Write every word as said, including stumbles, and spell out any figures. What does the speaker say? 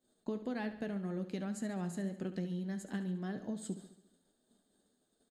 corporal, pero no lo quiero hacer a base de proteínas animal o sub